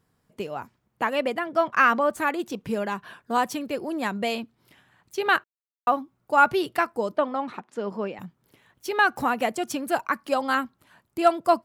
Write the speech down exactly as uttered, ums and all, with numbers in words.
对啊，大家袂当讲啊，无差你一票啦，赖清德阮也买。即马哦，瓜皮甲果冻拢合作伙啊。即马看起来足清楚阿强啊，中国